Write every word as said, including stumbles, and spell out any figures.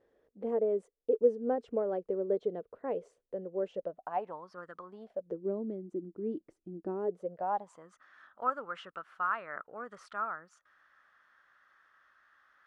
That is, it was much more like the religion of Christ than the worship of idols or the belief of the Romans and Greeks in gods and goddesses, or the worship of fire or the stars.